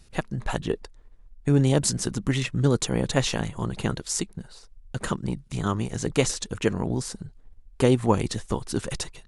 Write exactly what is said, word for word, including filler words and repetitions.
Captain Paget, who in the absence of the British military attaché on account of sickness, accompanied the army as a guest of General Wilson, gave way to thoughts of etiquette.